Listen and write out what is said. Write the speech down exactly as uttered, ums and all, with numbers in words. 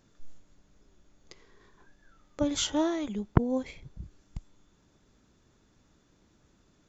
большая любовь